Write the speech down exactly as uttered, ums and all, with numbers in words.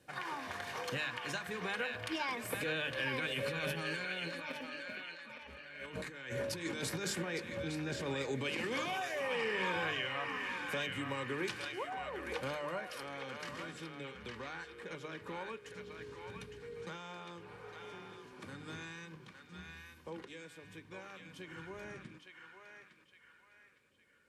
Yeah, does that feel better? Yes. Good, and you've got your clothes on. Okay, take this. This might nip a little, but you're... There you are. Thank you, Marguerite. Thank you, Marguerite. All right, uh, using the, the rack, as I call it. As I call it. Um, and then... Oh, yes, I'll take that and take it away.